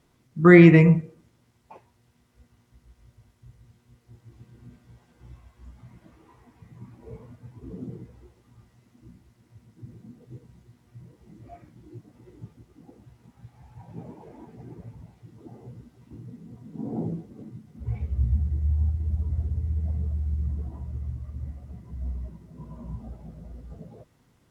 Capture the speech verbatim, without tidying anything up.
breathing.